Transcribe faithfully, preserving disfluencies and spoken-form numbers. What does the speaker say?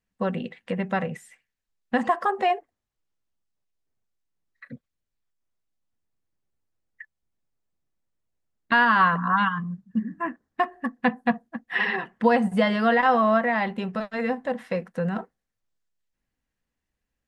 por ir. ¿Qué te parece? ¿No estás contento? Ah, pues ya llegó la hora, el tiempo de Dios es perfecto, ¿no?